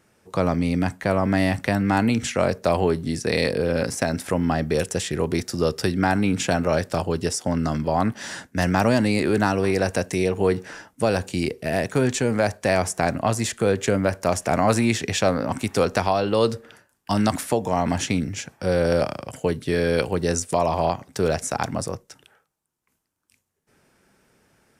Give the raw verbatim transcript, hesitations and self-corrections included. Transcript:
a mémekkel, amelyeken már nincs rajta, hogy izé, uh, Sent from my Bércesi Robi, tudod, hogy már nincsen rajta, hogy ez honnan van, mert már olyan önálló életet él, hogy valaki kölcsönvette, aztán az is kölcsönvette, aztán az is, és a, akitől te hallod, annak fogalma sincs, uh, hogy, uh, hogy ez valaha tőled származott.